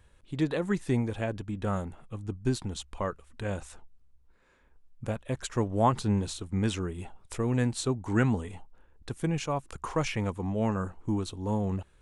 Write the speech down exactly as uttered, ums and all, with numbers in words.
He did everything that had to be done of the business part of death. That extra wantonness of misery, thrown in so grimly, to finish off the crushing of a mourner who was alone.